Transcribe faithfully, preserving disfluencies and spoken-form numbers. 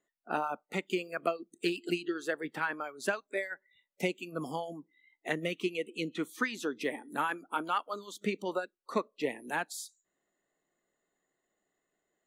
uh, picking about eight liters every time I was out there, taking them home, and making it into freezer jam. Now, I'm, I'm not one of those people that cook jam. That's